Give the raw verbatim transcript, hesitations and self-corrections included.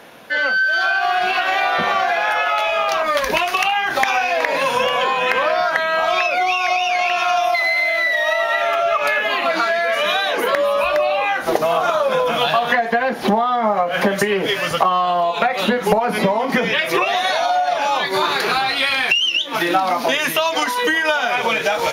Okay, the next one can be uh, Backstreet Boys song. Die Sommerspiele!